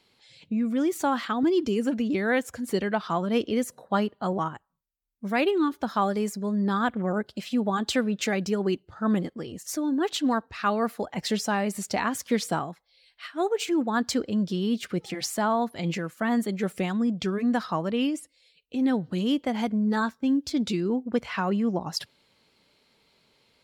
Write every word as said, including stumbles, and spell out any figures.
You really saw how many days of the year is considered a holiday. It is quite a lot. Writing off the holidays will not work if you want to reach your ideal weight permanently. So a much more powerful exercise is to ask yourself, how would you want to engage with yourself and your friends and your family during the holidays in a way that had nothing to do with how you lost weight?